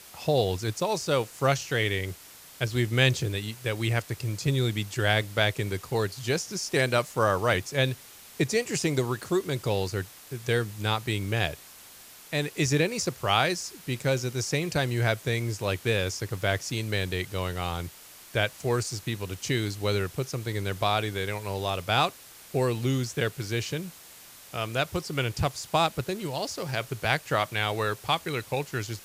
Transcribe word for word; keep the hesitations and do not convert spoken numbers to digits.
holds. It's also frustrating, as we've mentioned, that you, that we have to continually be dragged back into courts just to stand up for our rights. And it's interesting, the recruitment goals are they're not being met. And is it any surprise? Because at the same time you have things like this, like a vaccine mandate going on, that forces people to choose whether to put something in their body they don't know a lot about or lose their position. Um, that puts them in a tough spot. But then you also have the backdrop now where popular culture is just